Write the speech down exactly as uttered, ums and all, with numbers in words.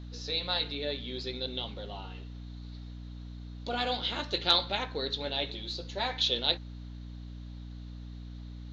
Same idea using the number line. But I don't have to count backwards when I do subtraction. I